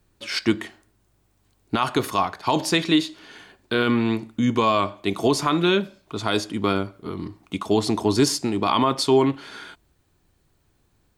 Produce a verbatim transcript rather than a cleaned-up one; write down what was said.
Stück nachgefragt. Hauptsächlich ähm, über den Großhandel, das heißt über ähm, die großen Grossisten, über Amazon.